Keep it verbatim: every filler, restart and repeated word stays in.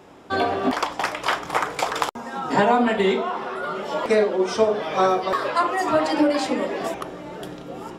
Paramedic কে ওসব আপনারা ধৈর্য ধরে শুনুন।